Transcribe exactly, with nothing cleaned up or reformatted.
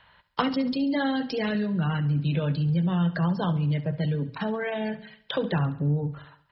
အာဂျင်တီးနားတရားရုံးကနေပြီးတော့ဒီမြန်မာခေါင်းဆောင်တွေနဲ့ပတ်သက်လို့ဖမ်းဝရမ်းထုတ်တာကို